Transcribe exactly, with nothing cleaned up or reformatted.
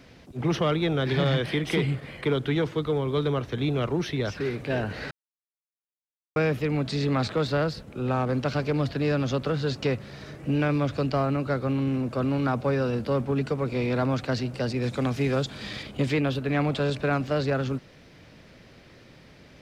Incluso alguien ha llegado a decir que, sí. que lo tuyo fue como el gol de Marcelino a Rusia. Sí, claro. Puede decir muchísimas cosas. La ventaja que hemos tenido nosotros es que no hemos contado nunca con un, con un apoyo de todo el público porque éramos casi, casi desconocidos. Y en fin, no se tenía muchas esperanzas y ahora resulta...